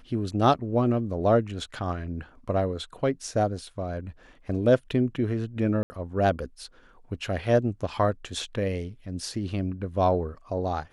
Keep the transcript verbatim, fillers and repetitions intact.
He was not one of the largest kind, but I was quite satisfied, and left him to his dinner of rabbits, which I hadn't the heart to stay and see him devour alive.